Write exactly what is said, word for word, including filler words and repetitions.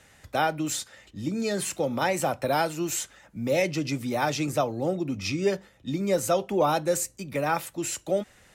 Dados, linhas com mais atrasos, média de viagens ao longo do dia, linhas autuadas e gráficos com